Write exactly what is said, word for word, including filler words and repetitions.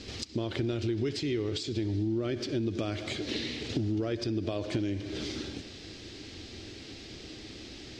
Mark and Natalie Whitty, who are sitting right in the back, right in the balcony.